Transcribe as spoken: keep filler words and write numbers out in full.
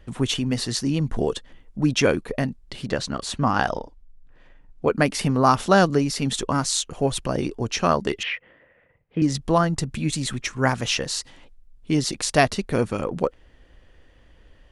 of which he misses the import. We joke, and he does not smile. What makes him laugh loudly seems to us horseplay or childish. He is blind to beauties which ravish us. He is ecstatic over what